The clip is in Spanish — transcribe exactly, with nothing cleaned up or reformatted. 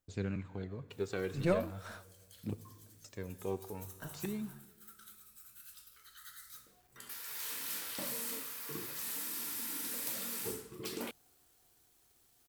hacer en el juego. Quiero saber si ¿Yo? ya lo esté un poco. Sí.